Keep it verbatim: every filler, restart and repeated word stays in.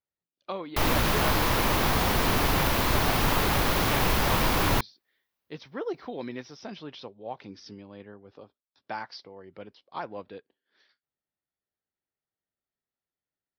Oh yeah, yeah. It's, it's really cool. I mean, it's essentially just a walking simulator with a backstory, but it's I loved it.